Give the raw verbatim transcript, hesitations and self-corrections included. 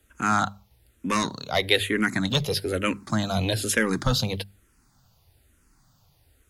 Uh, well, I guess you're not going to get this because I don't plan on necessarily posting it